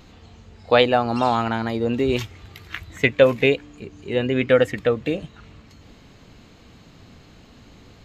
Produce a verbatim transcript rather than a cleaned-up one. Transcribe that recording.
கோயிலில் அவங்க அம்மா வாங்கினாங்கன்னா இது வந்து சிட் அவுட்டு, இது வந்து வீட்டோட சிட் அவுட்டு.